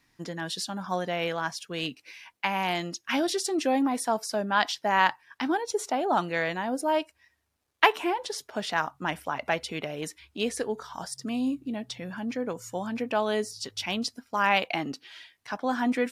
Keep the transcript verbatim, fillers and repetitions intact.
and I was just on a holiday last week, and I was just enjoying myself so much that I wanted to stay longer. And I was like, I can't just push out my flight by two days. Yes, it will cost me, you know, two hundred dollars or four hundred dollars to change the flight and a couple of hundred